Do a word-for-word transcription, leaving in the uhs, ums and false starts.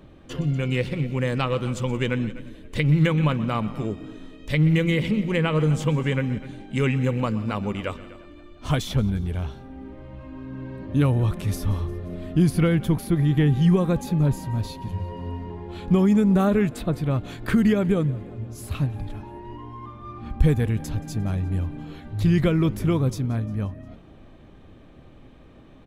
천명이 행군에 나가던 성읍에는 백명만 남고 백명이 행군에 나가던 성읍에는 열명만 남으리라 하셨느니라. 여호와께서 이스라엘 족속에게 이와 같이 말씀하시기를 너희는 나를 찾으라 그리하면 살리라. 베델을 찾지 말며 길갈로 들어가지 말며